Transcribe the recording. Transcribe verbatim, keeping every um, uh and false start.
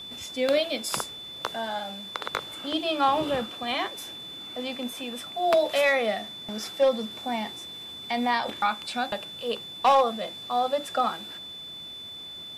it's doing. It's um, eating all of their plants. As you can see, this whole area was filled with plants, and that rock truck ate all of it. All of it's gone.